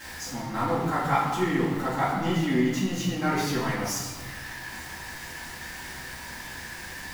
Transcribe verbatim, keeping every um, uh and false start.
そのなのかかじゅうよっかかにじゅういちにちになる必要があります。